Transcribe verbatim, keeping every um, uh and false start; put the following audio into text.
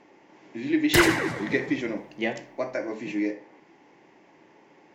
usually fishing you get fish or not? Yeah. What type of fish you get?